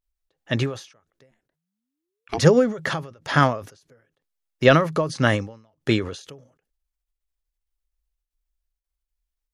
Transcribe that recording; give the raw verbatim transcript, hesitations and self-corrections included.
and you are struck dead. Until we recover the power of the Spirit, the honor of God's name will not be restored.